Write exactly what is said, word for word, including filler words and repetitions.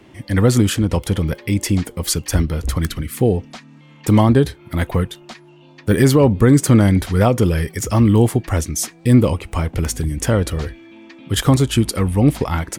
in a resolution adopted on the eighteenth of September twenty twenty-four, demanded, and I quote, that Israel brings to an end without delay its unlawful presence in the occupied Palestinian territory, which constitutes a wrongful act